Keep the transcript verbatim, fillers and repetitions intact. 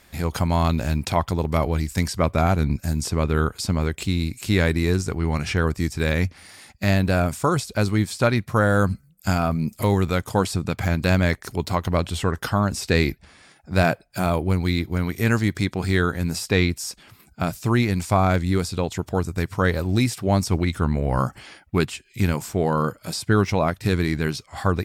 He'll come on and talk a little about what he thinks about that and, and some other some other key key ideas that we want to share with you today. And uh, first, as we've studied prayer um, over the course of the pandemic, we'll talk about just sort of current state. That uh, when we when we interview people here in the States, uh, three in five U S adults report that they pray at least once a week or more. Which, you know, for a spiritual activity, there's hardly